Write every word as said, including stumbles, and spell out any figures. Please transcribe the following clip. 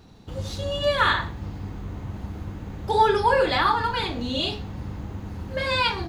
เชี่ยกูรู้อยู่แล้วมันต้องเป็นอย่างนี้แม่ง